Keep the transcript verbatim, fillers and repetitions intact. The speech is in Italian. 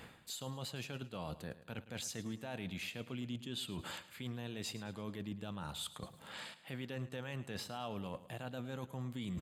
sommo sacerdote, per perseguitare i discepoli di Gesù fin nelle sinagoghe di Damasco. Evidentemente Saulo era davvero convinto